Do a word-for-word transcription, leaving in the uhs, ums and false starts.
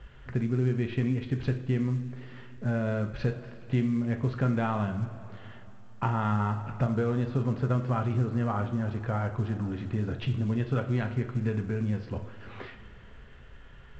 které byly vyvěšený ještě před tím, před tím jako skandálem. A tam bylo něco, on se tam tváří hrozně vážně a říká, jako, že důležité je začít, nebo něco takového, nějaké jako debilní heslo.